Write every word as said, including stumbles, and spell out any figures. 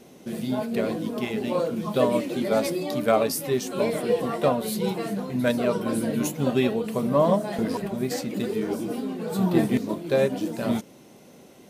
Vie qui est tout le temps, qui va, qui va rester, je pense, tout le temps aussi, une manière de, de se nourrir autrement. Je trouvais que c'était dur. C'était dur en tête.